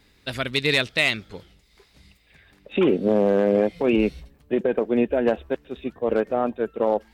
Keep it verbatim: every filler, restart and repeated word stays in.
da far vedere al tempo. Sì, eh, poi ripeto, qui in Italia spesso si corre tanto e troppo,